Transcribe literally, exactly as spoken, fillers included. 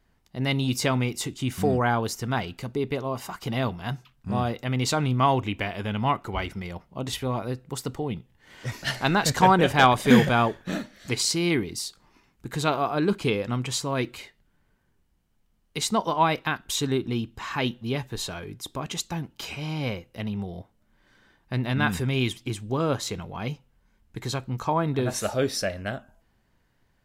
and then you tell me it took you four mm. hours to make, I'd be a bit like, fucking hell, man. Mm. Like, I mean, it's only mildly better than a microwave meal. I'd just feel like, what's the point? And that's kind of how I feel about this series, because I, I look at it and I'm just like, it's not that I absolutely hate the episodes, but I just don't care anymore. And and that mm. for me is, is worse in a way, because I can kind of... That's the host saying that.